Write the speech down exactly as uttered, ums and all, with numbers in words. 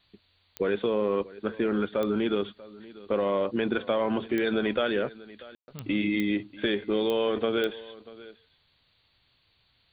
Por eso nací en los Estados Unidos, pero mientras estábamos viviendo en Italia. Y sí, luego entonces